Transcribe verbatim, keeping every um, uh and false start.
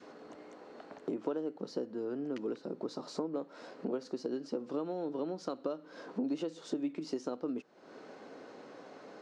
Et voilà à quoi ça donne, voilà à quoi ça ressemble, hein. Donc voilà ce que ça donne, c'est vraiment vraiment sympa. Donc déjà sur ce véhicule c'est sympa, mais